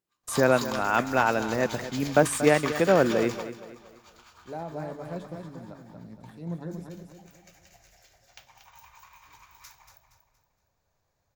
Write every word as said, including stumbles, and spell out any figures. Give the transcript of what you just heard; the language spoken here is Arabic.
مثلا عاملة على اللي هي تخييم بس يعني وكده ولا ايه؟ لا ما هي ما فيهاش تخييم، لا يعني تخييم والحاجات دي زي